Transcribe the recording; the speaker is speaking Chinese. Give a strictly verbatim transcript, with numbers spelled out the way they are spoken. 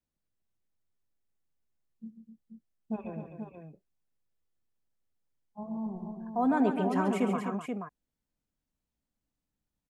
嗯，哦哦，那你平常去买？